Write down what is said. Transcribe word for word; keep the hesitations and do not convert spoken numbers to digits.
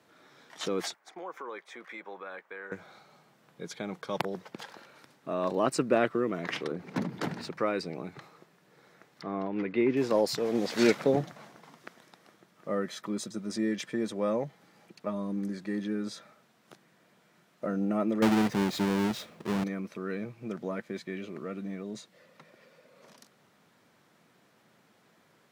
So it's, it's more for like two people back there. It's kind of coupled. Uh, lots of back room actually, surprisingly. Um, the gauges also in this vehicle are exclusive to the Z H P as well. Um, these gauges are not in the regular three series or in the M three. They're blackface gauges with red needles.